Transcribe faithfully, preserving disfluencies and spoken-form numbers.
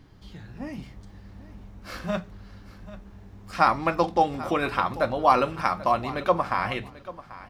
ถามมันตรงๆควรจะถามแต่เมื่อวานแล้วมึงถามตอนนี้มันก็มาหาเหตุ